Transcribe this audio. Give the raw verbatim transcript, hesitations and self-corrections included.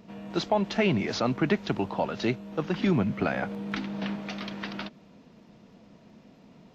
the spontaneous, unpredictable quality of the human player.